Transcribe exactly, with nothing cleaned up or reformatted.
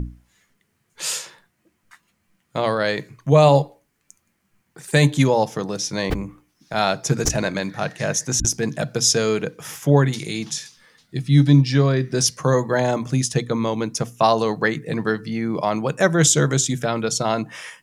All right. Well, thank you all for listening uh, to the Tenet Men podcast. This has been episode forty-eight. If you've enjoyed this program, please take a moment to follow, rate, and review on whatever service you found us on.